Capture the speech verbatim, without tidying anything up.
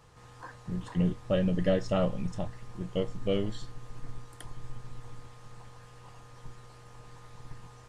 I'm just going to play another Geist out and attack with both of those.